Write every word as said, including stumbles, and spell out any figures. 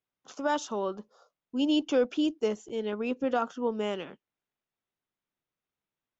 threshold, we need to repeat this in a reproducible manner.